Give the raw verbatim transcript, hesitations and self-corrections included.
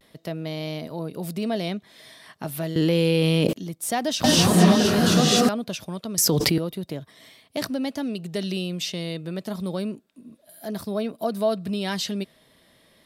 שאתם עובדים עליהם, אבל לצד השכונות החדשות, הזכרנו את השכונות המסורתיות יותר. איך באמת המגדלים, שבאמת אנחנו רואים, אנחנו רואים עוד ועוד בנייה של מגדלים,